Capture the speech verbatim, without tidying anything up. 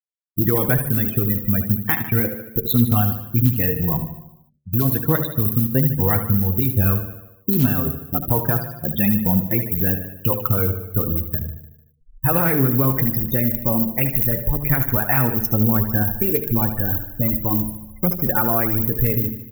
We do our best to make sure the information is accurate, but sometimes we can get it wrong. If you want to correct us or something or add some more detail, email us at podcast at jamesbond a to z dot co dot u k. Hello and welcome to the James Bond A to Z podcast, where L is for lighter, Felix Leiter, James Bond's trusted ally who's appeared in